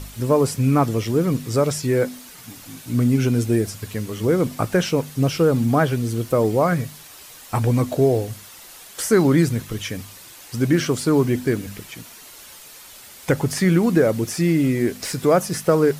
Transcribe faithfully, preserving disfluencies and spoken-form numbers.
здавалось надважливим, зараз є, мені вже не здається таким важливим. А те, що, на що я майже не звертав уваги, або на кого, в силу різних причин, здебільшого в силу об'єктивних причин. Так оці люди, або ці ситуації стали